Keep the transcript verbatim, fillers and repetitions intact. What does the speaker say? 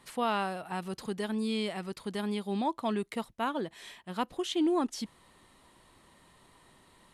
fois à, à, votre dernier, à votre dernier roman, Quand le cœur parle. Rapprochez-nous un petit peu.